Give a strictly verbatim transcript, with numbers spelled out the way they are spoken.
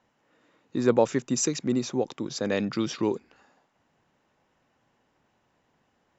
It's about fifty six minutes' Walk to Saint Andrew's Road